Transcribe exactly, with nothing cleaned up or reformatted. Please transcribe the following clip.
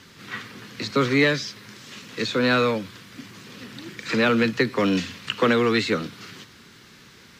Estos días he soñado generalmente con, con Eurovisión.